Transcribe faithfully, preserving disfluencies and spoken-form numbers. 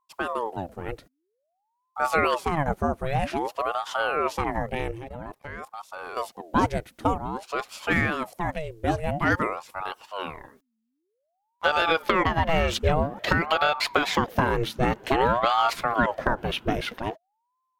Spending blueprint. Missouri Senate Appropriations Committee Chair Senator Dan Hagelin businesses budget totals just shy of thirty billion dollars for next year. And then a third of it is, you know, permanent special funds that can be used for no purpose, basically.